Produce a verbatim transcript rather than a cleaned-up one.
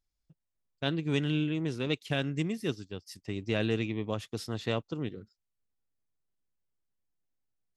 Kendi güvenilirliğimizle ve kendimiz yazacağız siteyi. Diğerleri gibi başkasına şey yaptırmayacağız.